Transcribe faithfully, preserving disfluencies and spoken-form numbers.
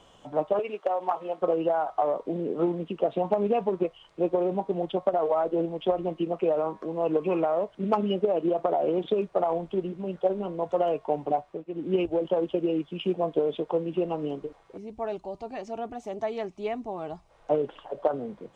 Está habilitado más bien para ir a, a un, reunificación familiar, porque recordemos que muchos paraguayos y muchos argentinos quedaron uno del otro lado, y más bien quedaría para eso y para un turismo interno, no para de compras, porque ida y vuelta hoy sería difícil con todos esos condicionamientos. Y sí, por el costo que eso representa y el tiempo, ¿verdad? Exactamente.